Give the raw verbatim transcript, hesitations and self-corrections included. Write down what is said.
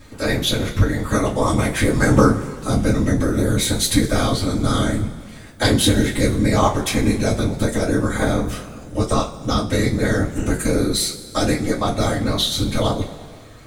The A M Center is pretty incredible. I'm actually a member. I've been a member there since two thousand nine. A M Center's given me opportunity that I don't think I'd ever have without not being there, because I didn't get my diagnosis until I was